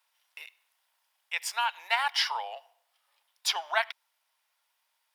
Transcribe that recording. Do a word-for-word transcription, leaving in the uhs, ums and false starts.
it's not natural to recognize